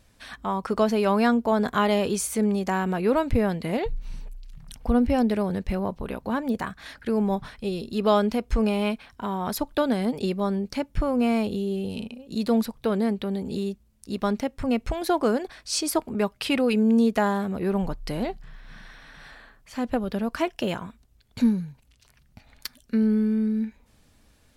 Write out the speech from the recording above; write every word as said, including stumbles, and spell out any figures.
어, 그것의 영향권 아래 있습니다. 막 이런 표현들. 그런 표현들을 오늘 배워보려고 합니다. 그리고 뭐 이, 이번 태풍의 어, 속도는 이번 태풍의 이 이동 속도는 또는 이 이번 태풍의 풍속은 시속 몇 킬로입니다. 뭐 이런 것들 살펴보도록 할게요. 음,